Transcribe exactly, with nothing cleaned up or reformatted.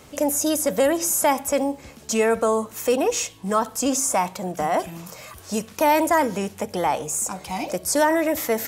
You can see it's a very satin, durable finish, not too satin though. Okay. You can dilute the glaze. Okay. The two hundred fifty